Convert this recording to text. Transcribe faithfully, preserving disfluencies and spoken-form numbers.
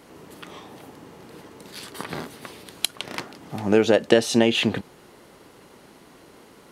Oh, there's that destination